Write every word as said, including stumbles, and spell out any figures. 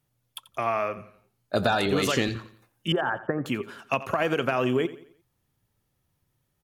uh, evaluation. Like, yeah, thank you. A private evaluate.